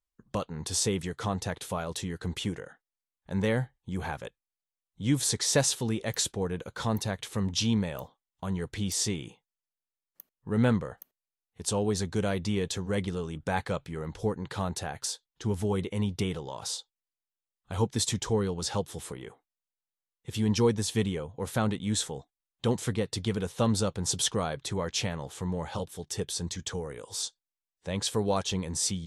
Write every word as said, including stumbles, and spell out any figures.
button to save your contact file to your computer. And there you have it. You've successfully exported a contact from Gmail on your P C. Remember, it's always a good idea to regularly back up your important contacts to avoid any data loss. I hope this tutorial was helpful for you. If you enjoyed this video or found it useful, don't forget to give it a thumbs up and subscribe to our channel for more helpful tips and tutorials. Thanks for watching and see you.